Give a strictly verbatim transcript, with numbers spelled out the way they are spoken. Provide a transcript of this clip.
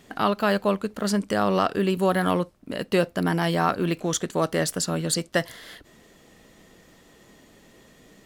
alkaa jo kolmekymmentä prosenttia olla yli vuoden ollut työttömänä ja yli kuusikymmentävuotiaista se on jo sitten